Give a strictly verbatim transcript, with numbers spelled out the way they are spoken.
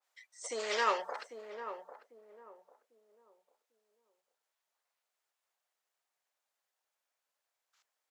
Sim, não. Sim, não. Sim, não.